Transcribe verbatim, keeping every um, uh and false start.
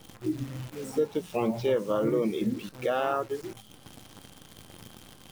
Cette frontière wallonne et picarde